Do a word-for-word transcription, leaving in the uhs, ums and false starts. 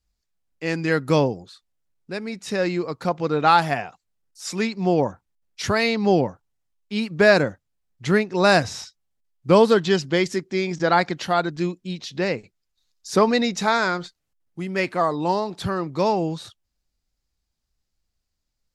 in their goals. Let me tell you a couple that I have. Sleep more, train more, eat better, drink less. Those are just basic things that I could try to do each day. So many times we make our long-term goals